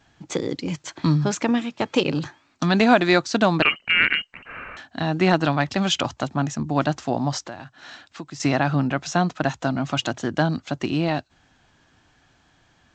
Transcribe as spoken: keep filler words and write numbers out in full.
tidigt. Mm. Hur ska man räcka till? Ja, men det hörde vi också de Det hade de verkligen förstått, att man liksom båda två måste fokusera hundra procent på detta under den första tiden. För att det är